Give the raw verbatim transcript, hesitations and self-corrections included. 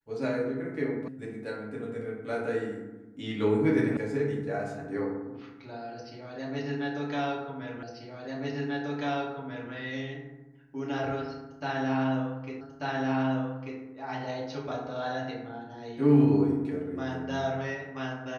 O sea, yo creo que un de literalmente no tener plata y, y lo único que tenés que hacer y ya salió. Uf, claro, sí, varias veces me ha tocado comerme un arroz salado, que haya hecho para toda la semana y Uy, qué rico. mandarme, mandarme